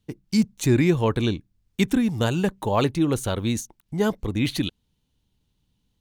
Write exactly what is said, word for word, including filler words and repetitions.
ഈ ചെറിയ ഹോട്ടലിൽ ഇത്രയും നല്ല ക്വാളിറ്റിയുള്ള സർവീസ് ഞാൻ പ്രതീക്ഷിച്ചില്ല!